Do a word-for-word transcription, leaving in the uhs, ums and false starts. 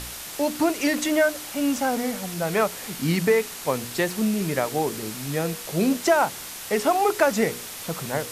오픈 일 주년 행사를 한다며 이백 번째 손님이라고 내면 공짜의 선물까지. 저 그날